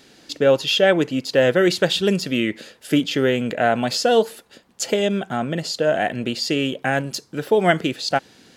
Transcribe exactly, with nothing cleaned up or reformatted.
To be able to share with you today a very special interview featuring uh, myself, Tim, our Minister at N B C, and the former M P for Stafford,